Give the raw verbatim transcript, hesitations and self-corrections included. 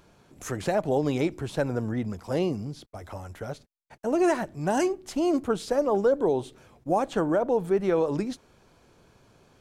For example, only eight percent of them read Maclean's, by contrast. And look at that, nineteen percent of liberals watch a Rebel video at least